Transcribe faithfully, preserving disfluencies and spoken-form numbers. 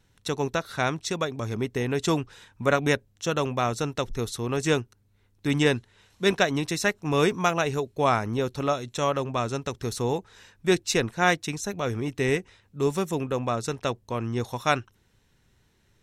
cho công tác khám chữa bệnh bảo hiểm y tế nói chung và đặc biệt cho đồng bào dân tộc thiểu số nói riêng. Tuy nhiên, bên cạnh những chính sách mới mang lại hiệu quả nhiều thuận lợi cho đồng bào dân tộc thiểu số, việc triển khai chính sách bảo hiểm y tế đối với vùng đồng bào dân tộc còn nhiều khó khăn.